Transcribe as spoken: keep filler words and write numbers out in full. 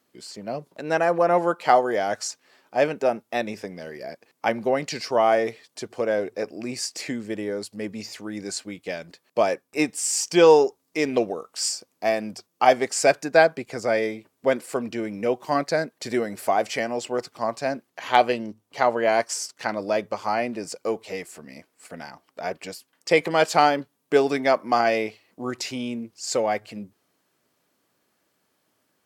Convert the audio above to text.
you know? And then I went over Cal Reacts. I haven't done anything there yet. I'm going to try to put out at least two videos, maybe three this weekend, but it's still in the works. And I've accepted that because I went from doing no content to doing five channels worth of content. Having Cal Reacts kind of lag behind is okay for me for now. I've just taken my time building up my routine so I can